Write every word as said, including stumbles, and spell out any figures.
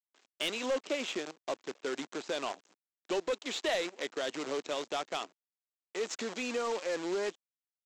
Any location up to thirty percent off. Go book your stay at graduate hotels dot com. It's Covino and Rich.